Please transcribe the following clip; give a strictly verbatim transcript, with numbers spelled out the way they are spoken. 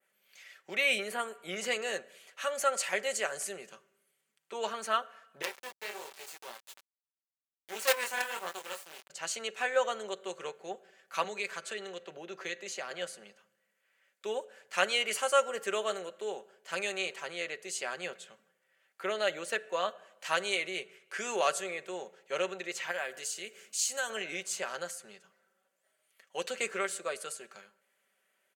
우리의 인상, 인생은 항상 잘 되지 않습니다. 또 항상 내 뜻대로 되지도 않죠. 요셉의 삶을 봐도 그렇습니다. 자신이 팔려가는 것도 그렇고 감옥에 갇혀있는 것도 모두 그의 뜻이 아니었습니다. 또 다니엘이 사자굴에 들어가는 것도 당연히 다니엘의 뜻이 아니었죠. 그러나 요셉과 다니엘이 그 와중에도 여러분들이 잘 알듯이 신앙을 잃지 않았습니다. 어떻게 그럴 수가 있었을까요?